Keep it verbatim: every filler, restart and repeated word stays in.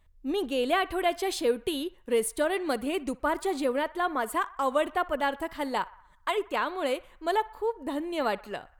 मी गेल्या आठवड्याच्या शेवटी रेस्टॉरंटमध्ये दुपारच्या जेवणातला माझा आवडता पदार्थ खाल्ला आणि त्यामुळे मला खूप धन्य वाटलं.